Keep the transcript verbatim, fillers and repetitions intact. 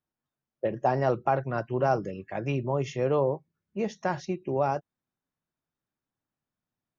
Pertany al Parc Natural del Cadí-Moixeró i està situat